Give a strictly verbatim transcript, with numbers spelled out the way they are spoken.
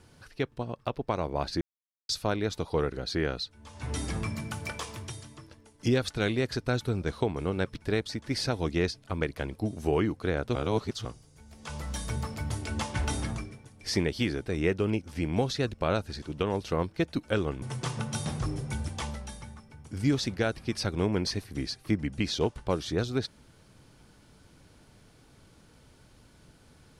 από παραβάσεις ασφάλειας στο χώρο εργασίας. Η Αυστραλία εξετάζει το ενδεχόμενο να επιτρέψει τις εισαγωγές αμερικανικού βόηου κρέατος αρόχιτσο. Συνεχίζεται η έντονη δημόσια αντιπαράθεση του Ντόναλντ Τραμπ και του Elon. Δύο συγκάτοικοι της αγνοούμενης εφηβής Phoebe Bishop παρουσιάζονται